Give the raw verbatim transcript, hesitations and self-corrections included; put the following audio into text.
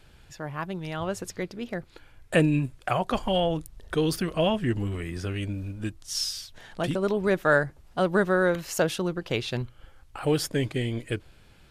Thanks for having me, Elvis. It's great to be here. And alcohol goes through all of your movies. I mean, it's... Like pe- a little river, a river of social lubrication. I was thinking it